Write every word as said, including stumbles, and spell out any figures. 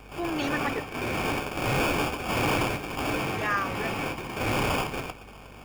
พรุ่งนี้มันมาหยุด